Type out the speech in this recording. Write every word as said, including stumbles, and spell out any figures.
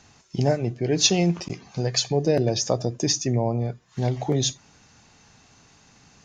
In anni più recenti, l'ex modella è stata testimone in alcuni spettacoli.